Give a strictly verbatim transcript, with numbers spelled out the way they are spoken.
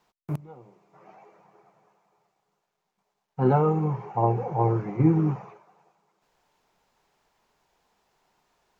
No. Hello, how are you?